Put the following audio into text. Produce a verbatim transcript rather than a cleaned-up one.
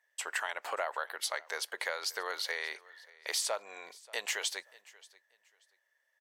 were trying to put out records like this because there was a a sudden interest